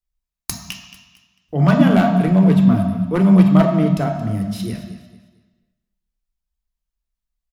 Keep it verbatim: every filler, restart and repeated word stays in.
Omanyala ringo ng'wech mane? Oringo ng'wech mar mita mia achiel.